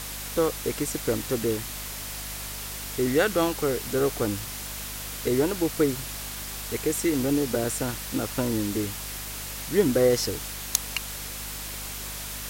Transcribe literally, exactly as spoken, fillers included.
tɔ ɛkɛsi pɛm tɔ bɛ ewia donc dɔrɔ kɔni ewia no bɔpɔ yi ɛkɛsi ndɔne baasa na fan yimbe wim bɛyɛ hyɛ